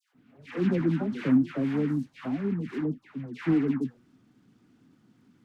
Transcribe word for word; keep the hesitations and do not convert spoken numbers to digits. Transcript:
Unter dem Dachfenster wurden zwei mit Elektromotoren betriebene